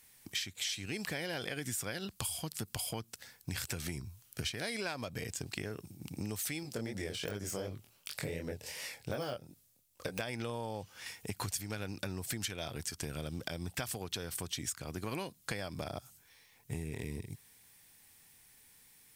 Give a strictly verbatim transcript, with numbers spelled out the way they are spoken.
ששירים כאלה על ארץ ישראל פחות ופחות נכתבים. והשאלה היא למה בעצם, כי נופים תמיד יש, ארץ ישראל קיימת. למה עדיין לא כותבים על, על נופים של הארץ יותר, על המטאפורות היפות שהזכרת, זה כבר לא קיים ב...